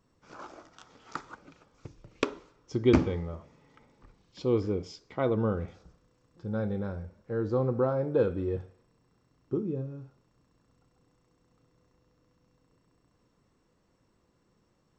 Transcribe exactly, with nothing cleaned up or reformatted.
It's a good thing, though. So is this. Kyler Murray to ninety-nine. Arizona Brian W. Booyah.